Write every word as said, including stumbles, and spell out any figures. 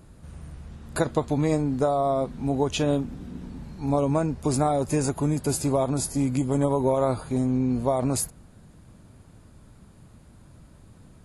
Kar pa pomeni, da mogoče malo manj poznajo te zakonitosti varnosti gibanja v gorah in varnosti